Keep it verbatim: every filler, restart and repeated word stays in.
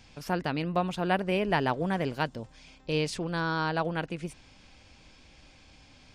También vamos a hablar de la Laguna del Gato. Es una laguna artificial